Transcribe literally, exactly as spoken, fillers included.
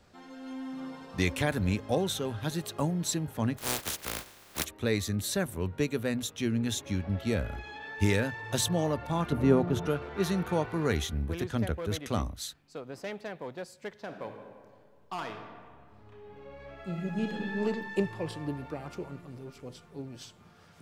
The Academy also has its own symphonic which plays in several big events during a student year. Here, a smaller part of the orchestra is in cooperation with the conductor's class. So the same tempo, just strict tempo. I. You need a little impulse in the vibrato on, on those words always.